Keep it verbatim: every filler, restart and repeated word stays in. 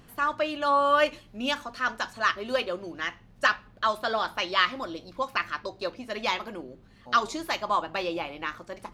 เศร้าไปเลยเนี่ยเขาทำจับฉลากเรื่อยๆเดี๋ยวหนูนะจับเอาสลอดใส่ยาให้หมดเลยอีพวกสาขาโตเกียวพี่จะได้ย้ายมากับหนูเอาชื่อใส่กระบอกแบบใบใหญ่ๆเลยนะเขาจะได้จับ